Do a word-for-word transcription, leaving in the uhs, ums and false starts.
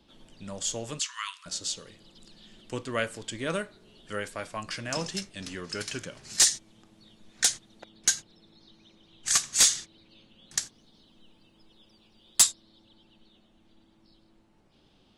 No solvents or oil necessary. Put the rifle together, verify functionality, and you're good to go.